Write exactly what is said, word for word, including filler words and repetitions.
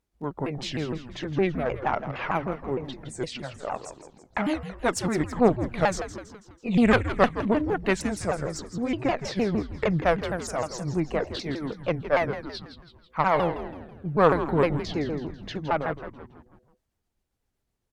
We're going to, to rewrite that and how we're going to position ourselves. And I think that's really cool because, you know, when we're business owners, we get to invent ourselves and we get to invent how we're going to, to run our